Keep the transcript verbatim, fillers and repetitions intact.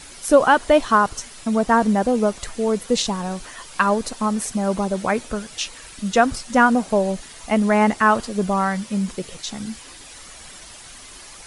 So up they hopped, and without another look towards the shadow, out on the snow by the white birch, jumped down the hole, and ran out of the barn into the kitchen.